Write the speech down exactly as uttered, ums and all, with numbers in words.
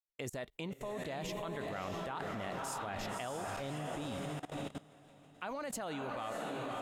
is at info-underground dot net slash L N B. I want to tell you about